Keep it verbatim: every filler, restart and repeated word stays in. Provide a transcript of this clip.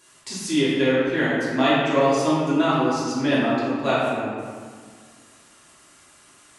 to see if their appearance might draw some of the Nautilus's men onto the platform.